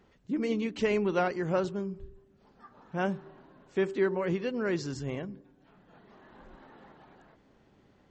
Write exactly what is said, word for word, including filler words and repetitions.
You mean you came without your husband? Huh? Fifty or more? He didn't raise his hand.